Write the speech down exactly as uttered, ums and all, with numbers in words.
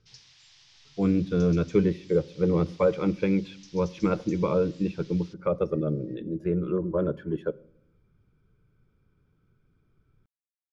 Und äh, natürlich, wenn du ganz falsch anfängst, du hast Schmerzen überall, nicht halt nur Muskelkater, sondern in den Sehnen irgendwann natürlich halt